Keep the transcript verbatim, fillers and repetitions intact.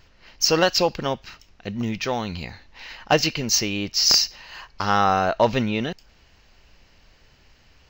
So let's open up a new drawing here. As you can see, it's uh, oven unit.